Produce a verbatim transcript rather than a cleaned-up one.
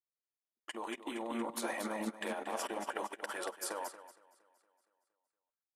Chloridionen und zur Hemmung der Natriumchlorid-Resorption.